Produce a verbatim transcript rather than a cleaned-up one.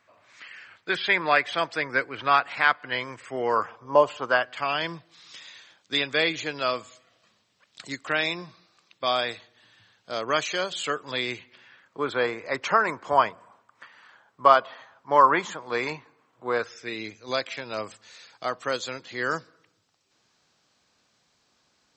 This seemed like something that was not happening for most of that time. The invasion of Ukraine by uh, Russia certainly was a, a turning point. But more recently, with the election of our president here,